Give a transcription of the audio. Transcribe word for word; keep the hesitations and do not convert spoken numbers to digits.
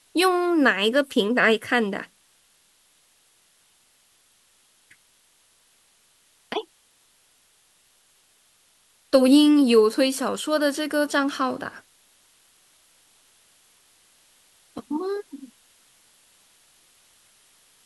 用哪一个平台看的？抖音有推小说的这个账号的。哦